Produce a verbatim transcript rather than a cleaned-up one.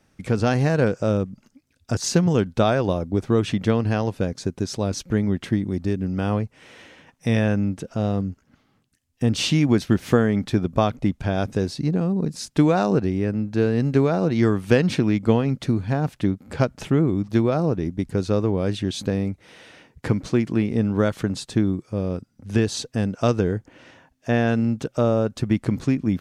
because I had a, a a similar dialogue with Roshi Joan Halifax at this last spring retreat we did in Maui, and um, and she was referring to the Bhakti path as, you know, it's duality, and uh, in duality you're eventually going to have to cut through duality, because otherwise you're staying completely in reference to uh, this and other, and uh, to be completely